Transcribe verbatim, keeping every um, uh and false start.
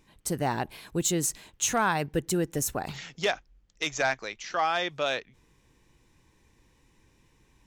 to that, which is try, but do it this way. Yeah, exactly. Try, but